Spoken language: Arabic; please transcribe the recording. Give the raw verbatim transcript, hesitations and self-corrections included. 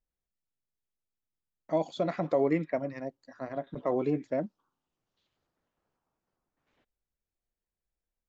اه خصوصا إن احنا مطولين كمان هناك، احنا هناك مطولين فاهم.